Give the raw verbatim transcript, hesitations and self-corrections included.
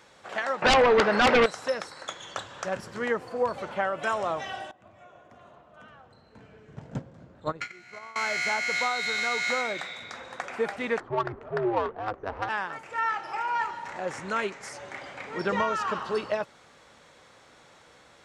Carabello with another assist. That's three or four for Carabello. twenty-three drives at the buzzer, no good. fifty to twenty-four at the half. As Knights with their most complete effort.